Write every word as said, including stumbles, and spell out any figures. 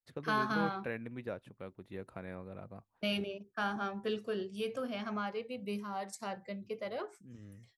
आजकल तो हाँ मुझे तो हाँ। ट्रेंड में जा चुका है गुजिया खाने वगैरह का। नहीं नहीं, हाँ हाँ बिल्कुल, ये तो है हमारे भी बिहार झारखंड की तरफ। हम्म।